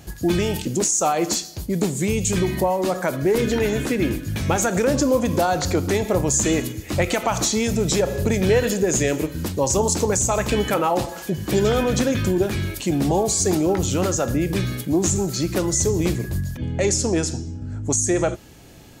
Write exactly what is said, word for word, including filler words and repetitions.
o link do site e do vídeo do qual eu acabei de me referir. Mas a grande novidade que eu tenho para você é que a partir do dia primeiro de dezembro nós vamos começar aqui no canal o plano de leitura que Monsenhor Jonas Habib nos indica no seu livro. É isso mesmo, você vai